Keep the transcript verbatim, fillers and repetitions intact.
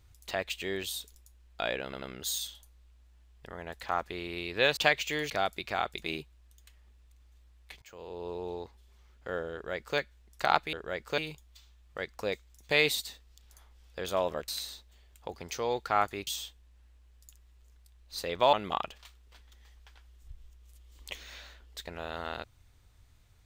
textures, items. Then we're going to copy this textures, copy, copy, control, or right click, copy, right click, right click, paste. There's all of our, hold control, copy, save all, and mod. It's going to